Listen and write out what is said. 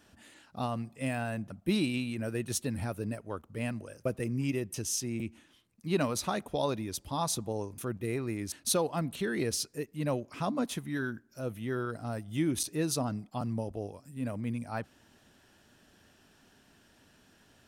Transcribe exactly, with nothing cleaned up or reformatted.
Um, and B, you know, they just didn't have the network bandwidth, but they needed to see, you know, as high quality as possible for dailies. So I'm curious, you know, how much of your of your uh, use is on on mobile, you know, meaning I.